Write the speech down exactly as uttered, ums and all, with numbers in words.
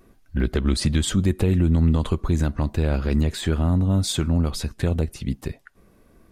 Le tableau ci-dessous détaille le nombre d'entreprises implantées à Reignac-sur-Indre selon leur secteur d'activité.